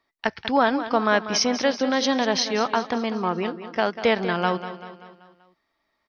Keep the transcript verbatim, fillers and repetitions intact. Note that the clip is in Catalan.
Actuen com a epicentres d'una generació altament mòbil que alterna l'autonomia